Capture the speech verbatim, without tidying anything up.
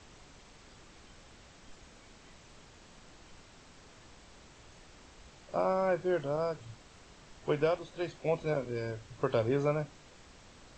Ah, é verdade. Foi dado os três pontos, né? É, Fortaleza, né?